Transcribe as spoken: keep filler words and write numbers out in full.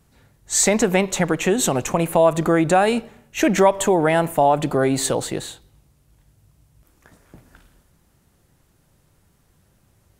Centre vent temperatures on a twenty-five degree day should drop to around five degrees Celsius.